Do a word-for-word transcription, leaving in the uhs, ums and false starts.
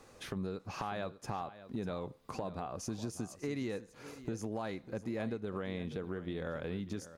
from the high up top, you know, clubhouse. There's just this idiot, this light at the end of the range at Riviera, and he just